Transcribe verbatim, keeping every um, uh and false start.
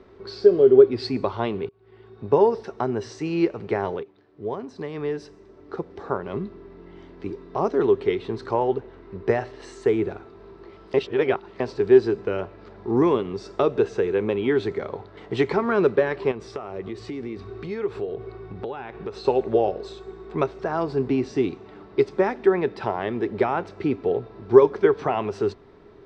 similar to what you see behind me, both on the Sea of Galilee. One's name is Capernaum. The other location's called Bethsaida. I got a chance to visit the ruins of Bethsaida many years ago. As you come around the backhand side, you see these beautiful black basalt walls from one thousand B C. It's back during a time that God's people broke their promises.